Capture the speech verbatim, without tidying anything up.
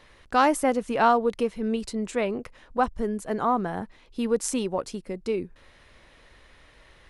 Guy said if the Earl would give him meat and drink, weapons and armour, he would see what he could do.